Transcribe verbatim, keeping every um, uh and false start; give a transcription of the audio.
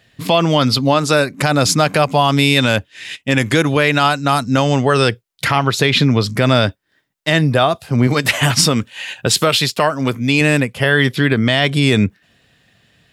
fun ones, ones that kind of snuck up on me in a in a good way, not not knowing where the conversation was gonna end up. And we went down some, especially starting with Nina, and it carried through to Maggie. And